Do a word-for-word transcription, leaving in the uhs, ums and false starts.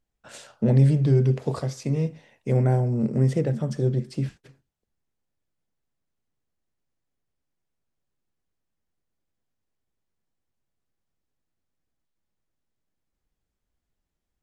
On évite de, de procrastiner et on a, on, on essaie d'atteindre ses objectifs.